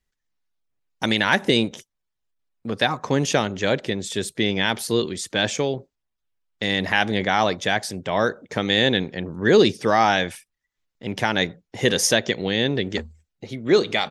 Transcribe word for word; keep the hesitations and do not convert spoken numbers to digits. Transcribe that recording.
I mean, I think without Quinshon Judkins just being absolutely special and having a guy like Jackson Dart come in and, and really thrive and kind of hit a second wind and get, he really got